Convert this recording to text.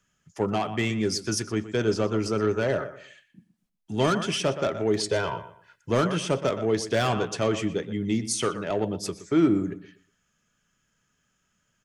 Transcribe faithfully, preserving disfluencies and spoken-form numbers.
for not being as physically fit as others that are there. Learn to shut that voice down. Learn to shut that voice down that tells you that you need certain elements of food